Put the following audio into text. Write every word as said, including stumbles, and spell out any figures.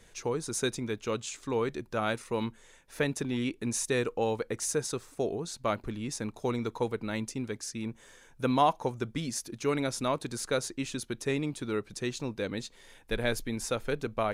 choice, asserting that George Floyd died from fentanyl instead of excessive force by police, and calling the COVID nineteen vaccine the mark of the beast. Joining us now to discuss issues pertaining to the reputational damage that has been suffered by